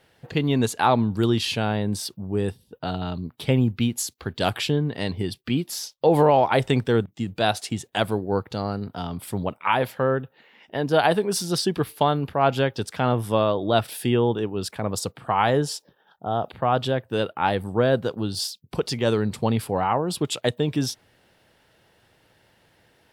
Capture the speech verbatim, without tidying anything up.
opinion, this album really shines with um, Kenny Beats' production and his beats. Overall, I think they're the best he's ever worked on um, from what I've heard. And uh, I think this is a super fun project. It's kind of uh, left field. It was kind of a surprise uh, project that I've read that was put together in twenty-four hours, which I think is